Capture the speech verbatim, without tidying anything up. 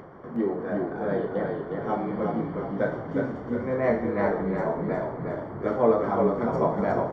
อยู่อยู่อะไรอย่างเงี้ยทำมาแต่แต่แน่ๆคืองานมีสองแบบแล้วพอเราทำเราทั้งสองแบบ